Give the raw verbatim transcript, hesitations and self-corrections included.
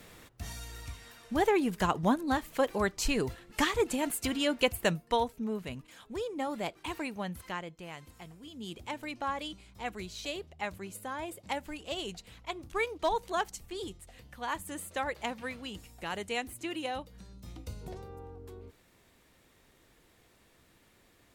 Whether you've got one left foot or two, Gotta Dance Studio gets them both moving. We know that everyone's gotta dance, and we need everybody, every shape, every size, every age, and bring both left feet. Classes start every week. Gotta Dance Studio.